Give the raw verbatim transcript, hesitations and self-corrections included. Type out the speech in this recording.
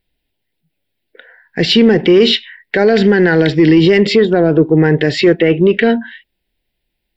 Així mateix, cal esmenar les diligències de la documentació tècnica